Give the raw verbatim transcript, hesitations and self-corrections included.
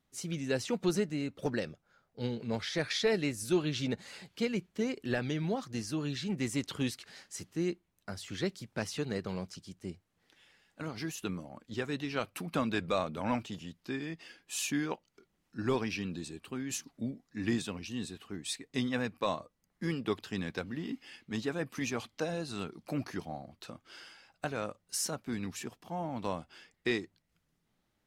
civilisation posait des problèmes. On en cherchait les origines. Quelle était la mémoire des origines des Étrusques ? C'était un sujet qui passionnait dans l'Antiquité. Alors justement, il y avait déjà tout un débat dans l'Antiquité sur l'origine des Étrusques ou les origines des Étrusques. Et il n'y avait pas une doctrine établie, mais il y avait plusieurs thèses concurrentes. Alors, ça peut nous surprendre, et